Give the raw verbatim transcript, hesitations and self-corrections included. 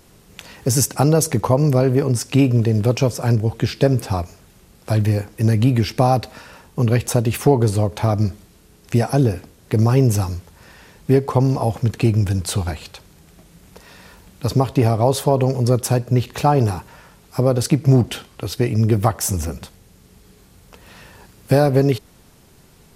Es ist anders gekommen, weil wir uns gegen den Wirtschaftseinbruch gestemmt haben, weil wir Energie gespart und rechtzeitig vorgesorgt haben. Wir alle, gemeinsam. Wir kommen auch mit Gegenwind zurecht. Das macht die Herausforderung unserer Zeit nicht kleiner, aber das gibt Mut, dass wir ihnen gewachsen sind. Wer, wenn nicht